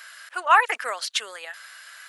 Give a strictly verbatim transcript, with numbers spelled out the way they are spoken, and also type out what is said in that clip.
Who are the girls, Julia?